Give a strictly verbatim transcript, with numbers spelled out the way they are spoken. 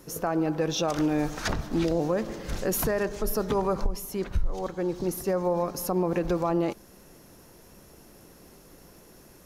Питання державної мови серед посадових осіб органів місцевого самоврядування.